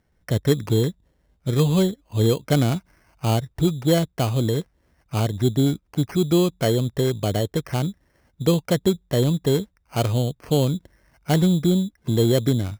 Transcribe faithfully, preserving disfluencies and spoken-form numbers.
ᱠᱟᱛᱮᱫ ᱜᱮ ᱨᱚᱦᱚᱭ ᱦᱩᱭᱩᱜ ᱠᱟᱱᱟ ᱟᱨ ᱴᱷᱤᱠ ᱜᱮᱭᱟ ᱛᱟᱦᱚᱞᱮ ᱟᱨ ᱡᱩᱫᱤ ᱠᱤᱪᱷᱩ ᱫᱚ ᱛᱟᱭᱚᱢ ᱛᱮ ᱵᱟᱰᱟᱭ ᱛᱮᱠᱷᱟᱱ ᱫᱚ ᱠᱟᱹᱴᱤᱡ ᱛᱟᱭᱚᱢ ᱛᱮ ᱟᱨᱦᱚᱸ ᱯᱷᱳᱱ ᱟᱹᱞᱤᱧ ᱵᱤᱱ ᱞᱟᱹᱭ ᱟᱹᱵᱤᱱᱟ